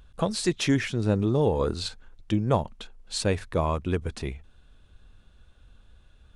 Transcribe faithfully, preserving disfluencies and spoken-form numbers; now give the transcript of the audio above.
Constitutions and laws do not safeguard liberty.